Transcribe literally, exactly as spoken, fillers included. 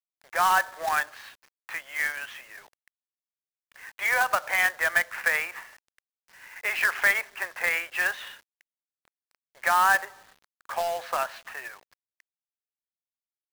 God wants to use you. Do you have a pandemic faith? Is your faith contagious? God calls us to.